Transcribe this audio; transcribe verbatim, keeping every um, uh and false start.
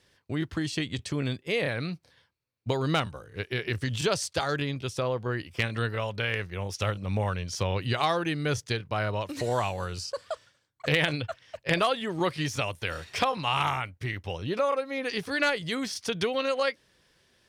We appreciate you tuning in. But remember, if you're just starting to celebrate, you can't drink it all day if you don't start in the morning. So you already missed it by about four hours. And and all you rookies out there, come on, people. You know what I mean? If you're not used to doing it like